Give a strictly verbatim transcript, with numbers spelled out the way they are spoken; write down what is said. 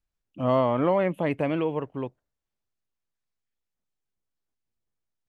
اه اللي هو ينفع يتعمل له اوفر كلوك.